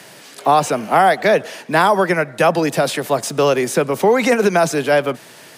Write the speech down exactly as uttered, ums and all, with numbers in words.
Awesome. All right, good. Now we're going to doubly test your flexibility. So before we get into the message, I have a